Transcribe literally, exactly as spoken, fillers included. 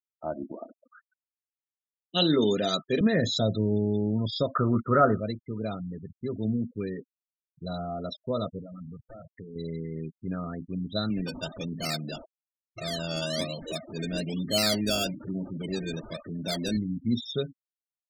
a riguardo? Allora, per me è stato uno shock culturale parecchio grande, perché io comunque la, la scuola per la maggior parte fino ai quindici anni l'ho fatta in Italia. Uh, ho fatto le medie in Italia, il primo superiore l'ho fatto in Italia all'U T I S,